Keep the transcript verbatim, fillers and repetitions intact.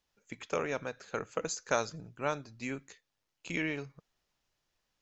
Victoria met her first cousin, Grand Duke Kirill.